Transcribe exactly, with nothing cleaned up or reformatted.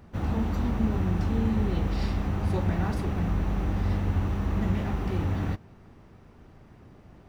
ข้อมูลที่ส่งไปล่าสุดมันมันไม่อัปเดตค่ะ